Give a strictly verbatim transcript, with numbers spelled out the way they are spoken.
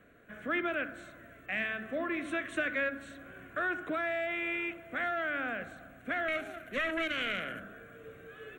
Three minutes and forty-six seconds. Earthquake Paris. Paris, your winner.